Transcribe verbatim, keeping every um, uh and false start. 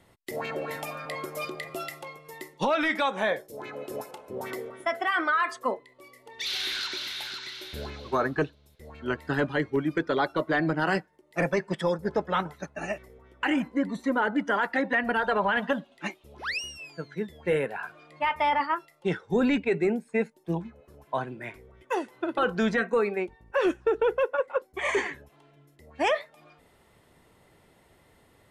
होली कब है? सत्रह मार्च को। अंकल, लगता है भाई होली पे तलाक का प्लान बना रहा है। अरे भाई कुछ और भी तो प्लान हो सकता है। अरे इतने गुस्से में आदमी तलाक का ही प्लान बनाता भगवान अंकल। तो फिर तय रहा। क्या तय रहा? कि होली के दिन सिर्फ तुम और मैं और दूसरा कोई नहीं। फिर